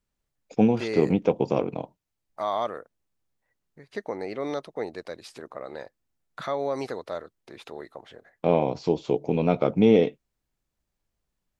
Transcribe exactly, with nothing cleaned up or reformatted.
この人で、見たことあるな。あ、ある。結構ね、いろんなとこに出たりしてるからね、顔は見たことあるっていう人多いかもしれない。ああ、そうそう。このなんか目、